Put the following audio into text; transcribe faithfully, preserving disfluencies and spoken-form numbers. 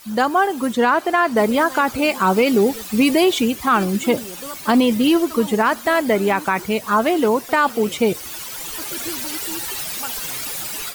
દમણ ગુજરાતના દરિયાકાંઠે આવેલું વિદેશી થાણું છે અને દીવ ગુજરાતના દરિયાકાંઠે આવેલો ટાપુ છે.